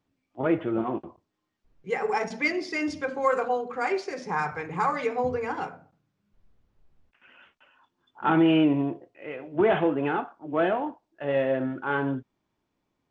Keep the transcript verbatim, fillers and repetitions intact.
Way too long. Yeah, well, it's been since before the whole crisis happened. How are you holding up? I mean, we're holding up well, um, and